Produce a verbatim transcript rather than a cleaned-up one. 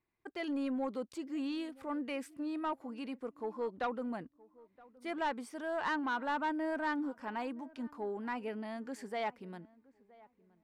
हटेलनि मददथि गैयै फ्रन्ट डेस्कनि मावख'गिरिफोरखौ होगदावदोंमोन, जेब्ला बिसोरो आं माब्लाबानो रां होखानाय बुकिंखौ नागिरनो गोसो जायाखैमोन।